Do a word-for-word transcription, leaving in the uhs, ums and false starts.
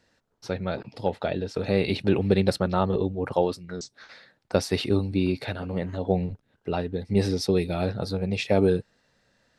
sag ich mal, drauf geil ist. So, hey, ich will unbedingt, dass mein Name irgendwo draußen ist, dass ich irgendwie, keine Ahnung, in Erinnerung bleibe. Mir ist es so egal. Also wenn ich sterbe,